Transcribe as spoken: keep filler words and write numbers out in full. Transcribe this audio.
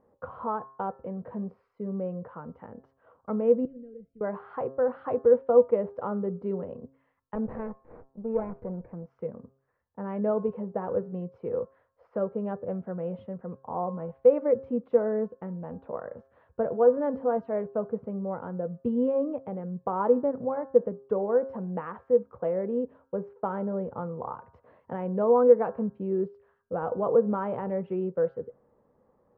caught up in consuming content. Or maybe you notice you are hyper, hyper focused on the doing. Empaths, we often consume. And I know because that was me too, soaking up information from all my favorite teachers and mentors. But it wasn't until I started focusing more on the being and embodiment work that the door to massive clarity was finally unlocked. And I no longer got confused about what was my energy versus